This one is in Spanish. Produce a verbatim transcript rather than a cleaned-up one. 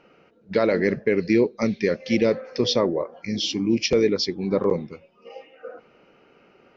Gallagher perdió ante Akira Tozawa en su lucha de la segunda ronda.